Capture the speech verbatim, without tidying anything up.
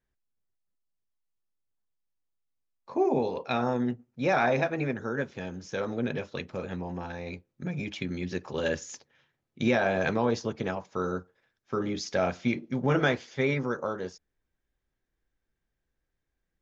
Cool. Um, yeah, I haven't even heard of him, so I'm gonna definitely put him on my my YouTube music list. Yeah, I'm always looking out for for new stuff. You, one of my favorite artists